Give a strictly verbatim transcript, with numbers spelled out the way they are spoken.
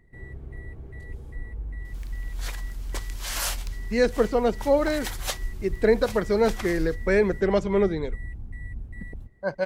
diez personas pobres y treinta personas que le pueden meter más o menos dinero.